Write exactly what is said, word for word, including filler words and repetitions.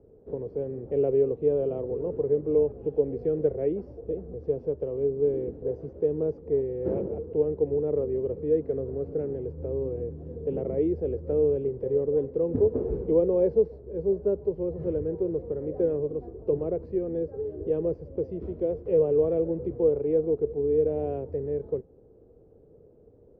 conocen en la biología del árbol, ¿no? Por ejemplo, su condición de raíz, ¿sí? Se hace a través de, de sistemas que actúan como una radiografía y que nos muestran el estado de, de la raíz, el estado del interior del tronco. Y bueno, esos, esos datos o esos elementos nos permiten a nosotros tomar acciones ya más específicas, evaluar algún tipo de riesgo que pudiera tener con